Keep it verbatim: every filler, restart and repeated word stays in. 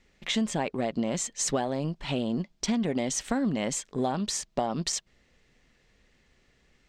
Injection site redness, swelling, pain, tenderness, firmness, lumps, bumps,